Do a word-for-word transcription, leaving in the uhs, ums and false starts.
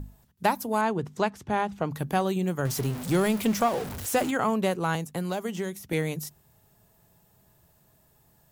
That's why with FlexPath from Capella University, you're in control. Set your own deadlines and leverage your experience